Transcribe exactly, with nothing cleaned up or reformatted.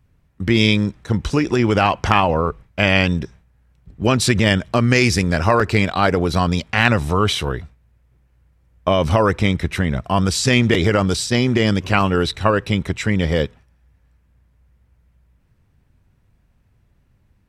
being completely without power, and once again, amazing that Hurricane Ida was on the anniversary of Hurricane Katrina, on the same day, hit on the same day in the calendar as Hurricane Katrina hit.